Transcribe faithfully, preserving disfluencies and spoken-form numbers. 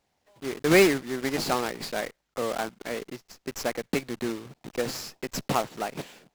You, the way you, you make it sound like it's like, oh, I'm, I, it's it's like a thing to do because it's part of life.